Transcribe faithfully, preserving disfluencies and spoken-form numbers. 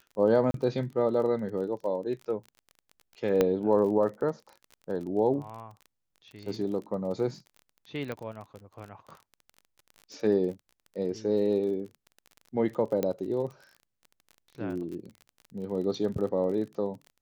Obviamente siempre voy a hablar de mi juego favorito, que es World of Warcraft, el WoW. Ah, sí. No sé si lo conoces. Sí, lo conozco, lo conozco. Sí, ese sí. Muy cooperativo. Claro. Y mi juego siempre favorito.